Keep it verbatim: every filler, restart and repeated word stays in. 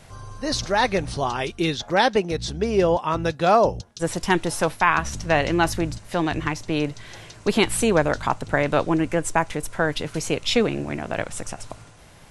This dragonfly is grabbing its meal on the go. This attempt is so fast that unless we film it in high speed, we can't see whether it caught the prey, but when it gets back to its perch, if we see it chewing, we know that it was successful.